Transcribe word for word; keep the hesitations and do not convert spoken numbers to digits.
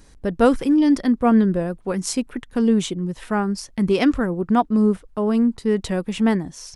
but both England and Brandenburg were in secret collusion with France, and the Emperor would not move owing to the Turkish menace.